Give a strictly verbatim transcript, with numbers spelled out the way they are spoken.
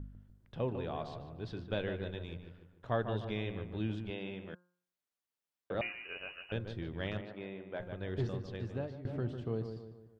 Totally awesome. This is better than any Cardinals game or Blues game or into Rams game back when they were still in Saint Louis. Is that your first choice?